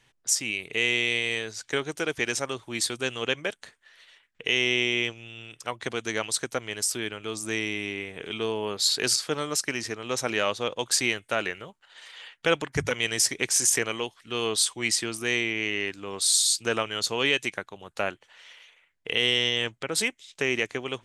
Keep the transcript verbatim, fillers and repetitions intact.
Sí, es- creo que te refieres a los juicios de Nuremberg. Em, aunque pues digamos que también estuvieron los de los, esos fueron los que le hicieron los aliados o- occidentales, ¿no? Pero porque también es- existieron lo- los juicios de los de la Unión Soviética como tal. Eh, pero sí, te diría que fue los